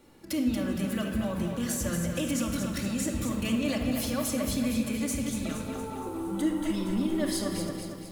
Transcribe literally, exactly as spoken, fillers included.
Soutenir le développement des personnes et des entreprises pour gagner la confiance et la fidélité de ses clients. Depuis mille neuf cent quatre-vingt-dix.